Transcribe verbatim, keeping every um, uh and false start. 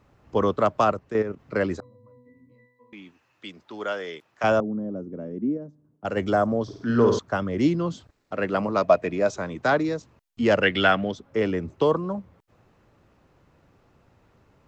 Por otra parte, realizamos mantenimiento y pintura de cada una de las graderías, arreglamos los camerinos, arreglamos las baterías sanitarias y arreglamos el entorno.